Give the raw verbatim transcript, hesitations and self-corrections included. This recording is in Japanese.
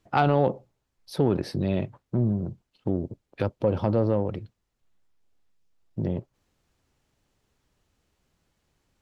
あの、そうですね。うん。そう。やっぱり肌触り。ね。